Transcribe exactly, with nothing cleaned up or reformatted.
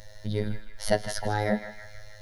You, said the squire.